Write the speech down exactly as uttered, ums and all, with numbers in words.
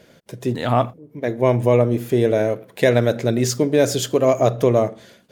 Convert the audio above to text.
Tehát így Aha. meg van valamiféle kellemetlen ízkombináció, és akkor attól a